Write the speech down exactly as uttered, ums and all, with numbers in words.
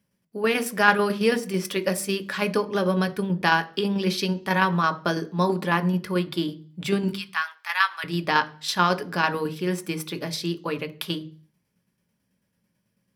West Garo hills district ꯑꯁꯤ ꯈꯥꯏꯗꯣꯛꯂꯕ ꯃꯇꯨꯡꯗ ꯏꯪ ꯂꯤꯁꯤꯡ ꯇꯔꯥꯃꯥꯄꯜ ꯃꯧꯗ꯭ꯔꯥꯅꯤꯊꯣꯢꯒꯤ ꯖꯨꯟꯒꯤ ꯇꯥꯡ ꯇꯔꯥꯃꯔꯤꯗ ꯁꯥꯎꯊ ꯒꯥꯔꯣ ꯍꯤꯜꯁ ꯗꯤꯁꯇ꯭ꯔꯤꯛꯠ ꯑꯁꯤ ꯑꯣꯏꯔꯛꯈꯤ꯫